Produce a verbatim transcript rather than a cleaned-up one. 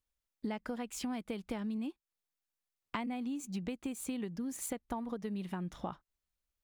La correction est-elle terminée? Analyse du B T C le douze septembre deux mille vingt-trois.